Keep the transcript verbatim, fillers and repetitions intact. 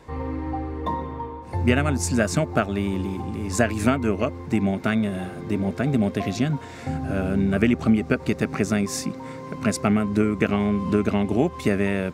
Bien avant l'utilisation par les, les, les arrivants d'Europe des montagnes, euh, des montagnes, des montérégiennes, euh, on avait les premiers peuples qui étaient présents ici. Principalement deux grands, deux grands groupes. Il y avait